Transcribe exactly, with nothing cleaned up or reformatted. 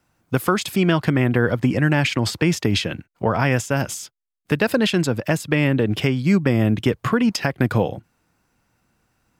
the first female commander of the International Space Station, or I S S. The definitions of S-band and Ku band get pretty technical.